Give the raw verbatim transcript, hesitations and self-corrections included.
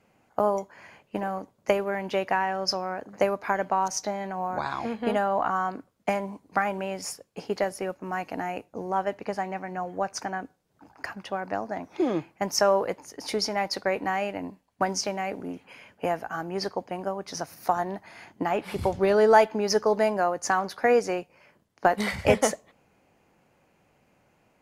oh, you know, they were in J. Geils, or they were part of Boston, or, wow. mm-hmm. you know, um, and Brian Mays, he does the open mic, and I love it because I never know what's going to come to our building. Hmm. And so it's Tuesday night's a great night, and Wednesday night we, we have um, musical bingo, which is a fun night. People really like musical bingo. It sounds crazy, but it's